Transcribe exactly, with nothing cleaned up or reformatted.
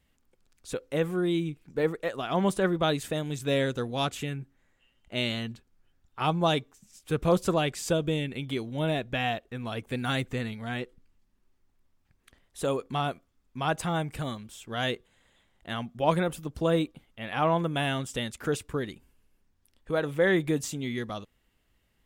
So every, every like almost everybody's family's there. They're watching, and I'm like supposed to like sub in and get one at bat in like the ninth inning, right? So my my time comes, right? And I'm walking up to the plate, and out on the mound stands Chris Pretty, who had a very good senior year, by the way.